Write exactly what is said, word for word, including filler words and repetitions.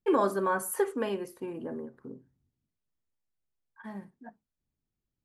Değil mi o zaman? Sırf meyve suyuyla mı yapılıyor? Evet.